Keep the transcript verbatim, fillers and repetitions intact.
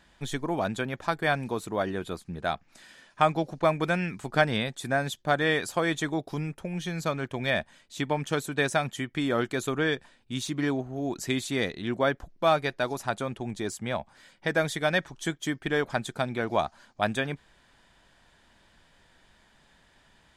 방식으로 완전히 파괴한 것으로 알려졌습니다. 한국 국방부는 북한이 지난 십팔일 서해지구 군 통신선을 통해 시범철수 대상 지피 열 개소를 이십일 오후 세 시에 일괄 폭파하겠다고 사전 통지했으며 해당 시간에 북측 지피를 관측한 결과 완전히